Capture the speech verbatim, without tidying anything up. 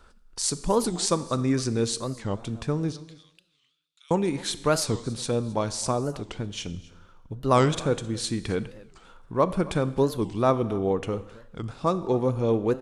Supposing some uneasiness uncurbed until Lisa could only express her concern by silent attention, obliged her to be seated, rubbed her temples with lavender water, and hung over her with